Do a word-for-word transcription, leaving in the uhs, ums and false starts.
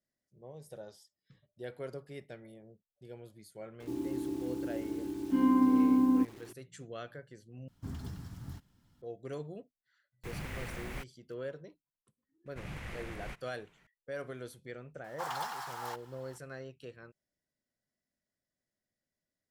¿no? ¿Estarás de acuerdo que también, digamos, visualmente supo traer, eh, por ejemplo, este Chewbacca, que es mu- o Grogu, que es como este viejito verde? Bueno, el actual, pero pues lo supieron traer, ¿no? O sea, no, no ves a nadie quejando.